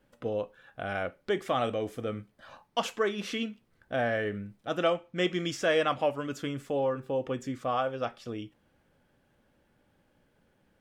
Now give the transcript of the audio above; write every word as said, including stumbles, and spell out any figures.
But uh, big fan of the both of them. Ospreay Ishii. Um, I don't know. Maybe me saying I'm hovering between four and four point two five is actually